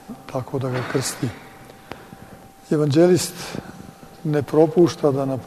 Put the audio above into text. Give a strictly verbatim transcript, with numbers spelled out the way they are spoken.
tako da ga krsti. Evanđelist ne propušta da na